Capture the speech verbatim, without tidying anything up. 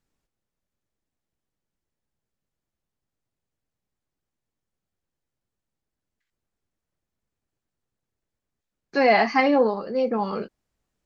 对，还有那种